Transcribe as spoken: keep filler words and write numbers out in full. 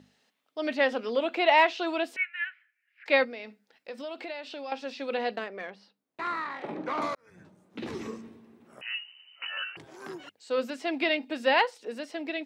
Let me tell you something. Little kid Ashley would have seen this. Scared me. If little kid Ashley watched this, she would have had nightmares. So is this him getting possessed? Is this him getting